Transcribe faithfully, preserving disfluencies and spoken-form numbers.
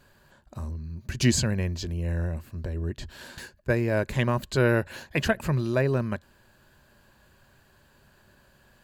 um, producer and engineer from Beirut. They uh, came after a track from Layla Mc.